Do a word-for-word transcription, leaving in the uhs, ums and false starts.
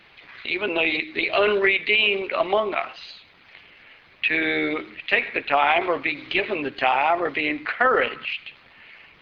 even the, the unredeemed among us, to take the time or be given the time or be encouraged